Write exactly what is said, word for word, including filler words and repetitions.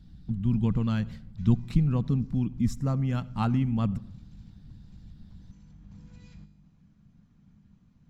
দুর্ঘটনায় দক্ষিণ রতনপুর ইসলামিয়া আলিম মাদ